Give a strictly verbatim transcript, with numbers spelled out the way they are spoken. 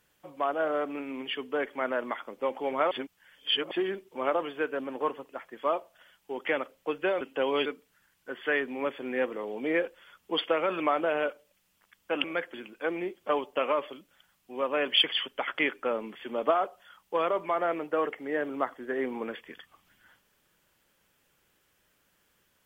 معناها من شباك معناها المحكمة. دونك هو ما هربش السجن وما هربش زاد من غرفة الاحتفاظ، هو كان قدام التواجد السيد ممثل النيابة العمومية، واستغل معناها المكتب الأمني أو التغافل وظائر بشكل في التحقيق فيما بعد، وهرب معناها من دورة المياه من المحكمة الجزائية من المنستير.